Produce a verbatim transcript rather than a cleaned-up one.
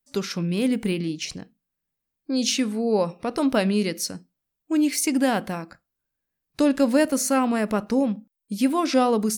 то шумели прилично. Ничего, потом помирятся. У них всегда так. Только в это самое потом его жалобы